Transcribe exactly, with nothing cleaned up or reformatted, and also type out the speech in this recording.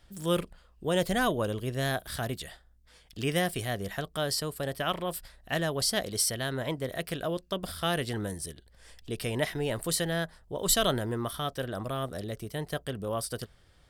ضر ونتناول الغذاء خارجه. لذا في هذه الحلقة سوف نتعرف على وسائل السلامة عند الأكل أو الطبخ خارج المنزل لكي نحمي أنفسنا وأسرنا من مخاطر الأمراض التي تنتقل بواسطة